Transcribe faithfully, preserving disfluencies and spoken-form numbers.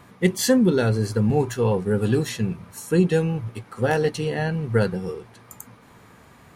It symbolizes the motto of revolution: freedom, equality and brotherhood.